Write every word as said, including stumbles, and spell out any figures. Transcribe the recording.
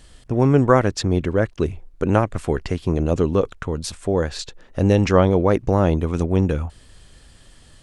The woman brought it to me directly, but not before taking another look towards the forest, and then drawing a white blind over the window.